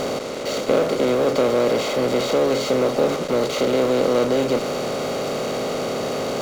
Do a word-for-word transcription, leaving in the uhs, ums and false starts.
Спят и его товарищи, веселый Симаков, молчаливый Ладыгин.